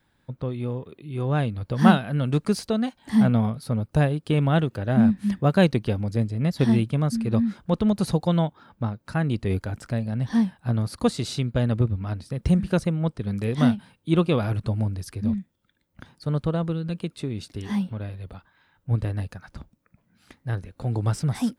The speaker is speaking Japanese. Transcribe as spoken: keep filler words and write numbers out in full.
本当よ弱いのと、はい、まああのルックスとね、はい、あのその体型もあるから、うんうん、若い時はもう全然ねそれでいけますけど、はい、もともとそこの、まあ、管理というか扱いがね、はい、あの少し心配な部分もあるんですね。天日化線も持ってるんで、はい、まあ、色気はあると思うんですけど、うん、そのトラブルだけ注意してもらえれば問題ないかなと。なので今後ますます、はい、